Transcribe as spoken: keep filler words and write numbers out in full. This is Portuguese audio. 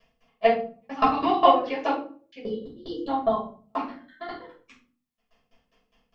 Eu só como ovo aqui, eu tô